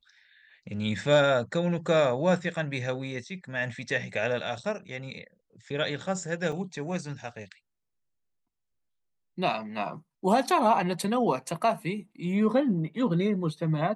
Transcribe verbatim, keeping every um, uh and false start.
يعني فكونك واثقا بهويتك مع انفتاحك على الآخر، يعني في رأيي الخاص هذا هو التوازن الحقيقي. نعم، نعم. وهل ترى أن التنوع الثقافي يغني يغني المجتمعات